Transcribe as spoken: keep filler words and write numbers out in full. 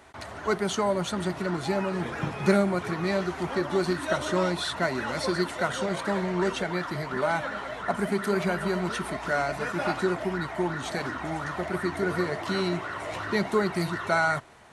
Oi pessoal, nós estamos aqui na Mousema num drama tremendo porque duas edificações caíram. Essas edificações estão num loteamento irregular. A prefeitura já havia notificado, a prefeitura comunicou ao Ministério Público, a prefeitura veio aqui, tentou interditar.